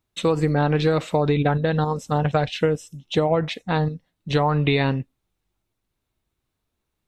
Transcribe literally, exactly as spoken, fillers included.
He was the manager for the London arms manufacturers George and John Deane.